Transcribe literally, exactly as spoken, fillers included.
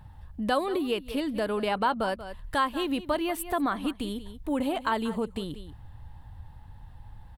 दौंड येथील दरोड्याबाबत काही विपर्यस्त माहिती पुढे आली होती.